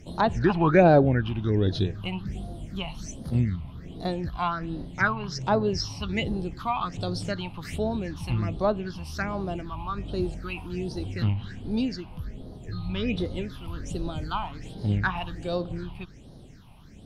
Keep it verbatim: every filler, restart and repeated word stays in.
I, this what God wanted you to go right here. And yes. Mm. And um, I was I was submitting the craft. I was studying performance, and mm. my brother is a sound man, and my mom plays great music. And mm. music, major influence in my life. Mm. I had a girl group.